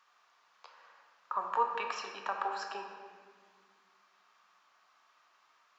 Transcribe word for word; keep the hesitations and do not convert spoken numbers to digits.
компот пиксель и топовский